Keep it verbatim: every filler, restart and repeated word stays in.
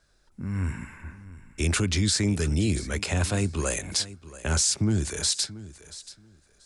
Mm. Introducing the new McCafe Blend, our smoothest,